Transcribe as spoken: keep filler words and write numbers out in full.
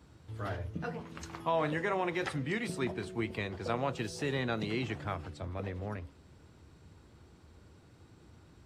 Friday. Okay. Oh, and you're going to want to get some beauty sleep this weekend because I want you to sit in on the Asia conference on Monday morning.